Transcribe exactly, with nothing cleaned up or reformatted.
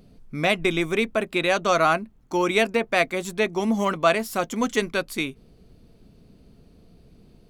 ਮੈਂ ਡਿਲੀਵਰੀ ਪ੍ਰਕਿਰਿਆ ਦੌਰਾਨ ਕੋਰੀਅਰ ਦੇ ਪੈਕੇਜ ਦੇ ਗੁੰਮ ਹੋਣ ਬਾਰੇ ਸੱਚਮੁੱਚ ਚਿੰਤਤ ਸੀ।